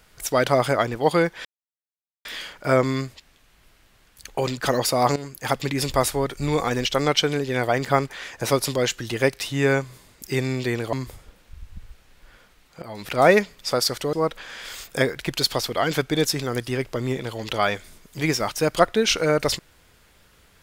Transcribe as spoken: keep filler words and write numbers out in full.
zwei Tage, eine Woche. Ähm, und kann auch sagen, er hat mit diesem Passwort nur einen Standard-Channel, den er rein kann. Er soll zum Beispiel direkt hier in den Raum, Raum drei, das heißt auf Passwort, er gibt das Passwort ein, verbindet sich und landet direkt bei mir in Raum drei. Wie gesagt, sehr praktisch, äh, dass